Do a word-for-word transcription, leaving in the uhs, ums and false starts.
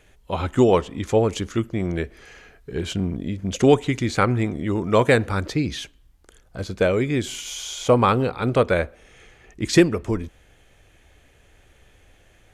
og har gjort i forhold til flygtningene, sådan i den store kirkelige sammenhæng, jo nok er en parentes. Altså, der er jo ikke så mange andre der eksempler på det.